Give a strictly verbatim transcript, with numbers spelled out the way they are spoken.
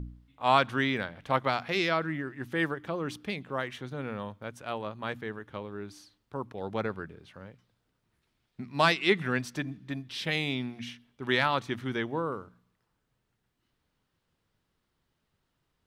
Audrey, and I talk about, hey, Audrey, your, your favorite color is pink, right? She goes, no, no, no, that's Ella. My favorite color is purple, or whatever it is, right? My ignorance didn't, didn't change the reality of who they were.